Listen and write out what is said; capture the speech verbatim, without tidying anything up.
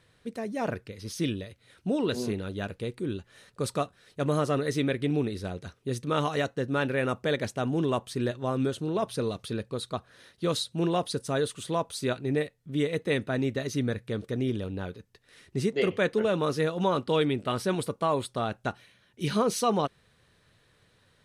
mitään järkeä, siis silleen. Mulle mm. siinä on järkeä kyllä, koska, ja mä oon saanut esimerkin mun isältä. Ja sitten mä ajattelin, että mä en reenaa pelkästään mun lapsille, vaan myös mun lapsen lapsille, koska jos mun lapset saa joskus lapsia, niin ne vie eteenpäin niitä esimerkkejä, mitkä niille on näytetty. Niin sitten niin. rupeaa tulemaan siihen omaan toimintaan semmoista taustaa, että ihan sama.